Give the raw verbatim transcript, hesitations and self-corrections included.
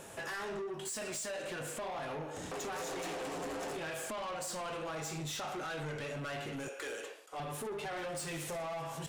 an angled semicircular file to actually, you know, file the side away so you can shuffle it over a bit and make it look good. Right, before we carry on too far,